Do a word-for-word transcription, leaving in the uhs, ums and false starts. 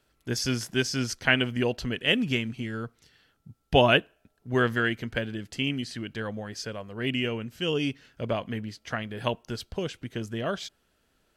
This is this is kind of the ultimate end game here, but we're a very competitive team. You see what Daryl Morey said on the radio in Philly about maybe trying to help this push because they are